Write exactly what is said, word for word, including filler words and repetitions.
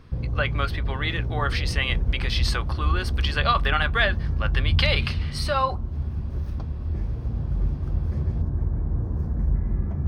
like most people read it, or if she's saying it because she's so clueless, but she's like, oh, if they don't have bread, let them eat cake. So